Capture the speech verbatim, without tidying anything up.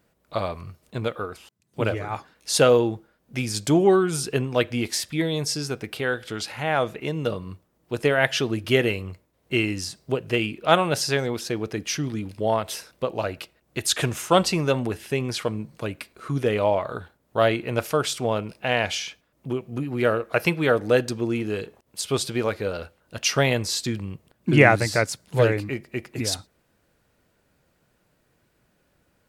um, in the earth, whatever. Yeah. So these doors and like the experiences that the characters have in them, what they're actually getting is what they, I don't necessarily say what they truly want, but like it's confronting them with things from like who they are, right? In the first one, Ash, we, we, we are, I think we are led to believe that it's supposed to be like a, a trans student. Yeah, I think that's very, like, it, it, it's, yeah.